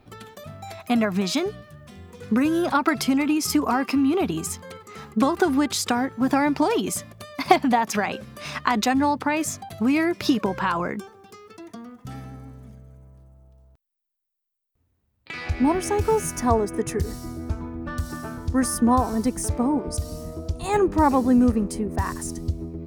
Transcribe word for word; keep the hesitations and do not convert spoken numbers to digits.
And our vision? Bringing opportunities to our communities, both of which start with our employees. That's right. At General Price, we're people-powered. Motorcycles tell us the truth. We're small and exposed, and probably moving too fast.